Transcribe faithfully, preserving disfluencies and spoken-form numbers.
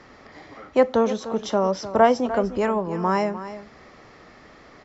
я тоже скучала с праздником первого мая